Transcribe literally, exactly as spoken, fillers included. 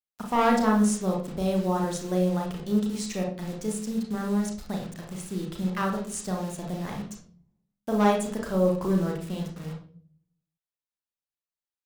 Far down the slope, the bay waters lay like an inky strip, and the distant, murmurous plaint of the sea came out of the stillness of the night. The lights of the cove glimmered faintly.